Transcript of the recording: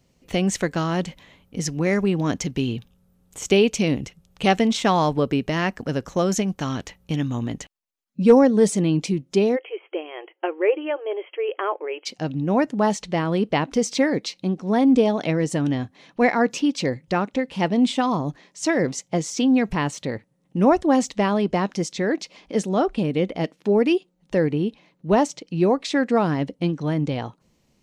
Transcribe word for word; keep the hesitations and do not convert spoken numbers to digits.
Things for God is where we want to be. Stay tuned. Kevin Shaw will be back with a closing thought in a moment. You're listening to Dare to Stand, a radio ministry outreach of Northwest Valley Baptist Church in Glendale, Arizona, where our teacher, Doctor Kevin Shaw, serves as senior pastor. Northwest Valley Baptist Church is located at forty thirty West Yorkshire Drive in Glendale.